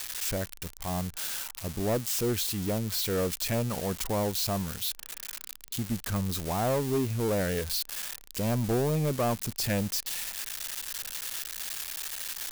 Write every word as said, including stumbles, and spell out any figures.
effect upon a bloodthirsty youngster of ten or twelve summers. He becomes wildly hilarious, gamboling about the tent